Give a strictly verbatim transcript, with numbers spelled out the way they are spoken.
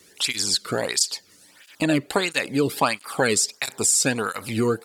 Jesus Christ. And I pray that you'll find Christ at the center of your